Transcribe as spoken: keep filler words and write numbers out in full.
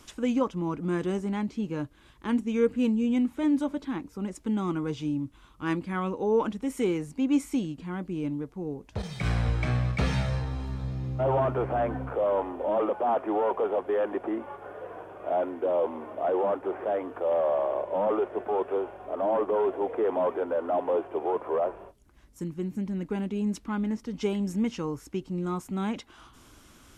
for the yacht mod murders in Antigua, and the European Union fends off attacks on its banana regime. I'm Carol Orr, and this is B B C Caribbean Report. I want to thank um, all the party workers of the N D P, and um, I want to thank uh, all the supporters and all those who came out in their numbers to vote for us. Saint Vincent and the Grenadines Prime Minister James Mitchell speaking last night